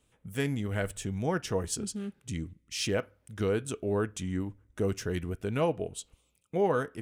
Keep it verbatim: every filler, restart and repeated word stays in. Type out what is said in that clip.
Then you have two more choices. Mm-hmm. Do you ship goods or do you go trade with the nobles? Or if